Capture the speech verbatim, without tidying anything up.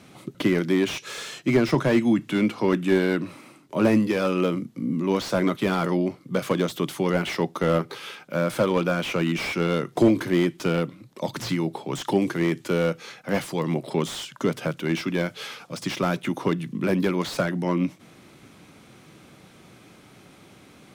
kérdés. Igen, sokáig úgy tűnt, hogy a Lengyelországnak járó befagyasztott források feloldása is konkrét akciókhoz, konkrét reformokhoz köthető, és ugye azt is látjuk, hogy Lengyelországban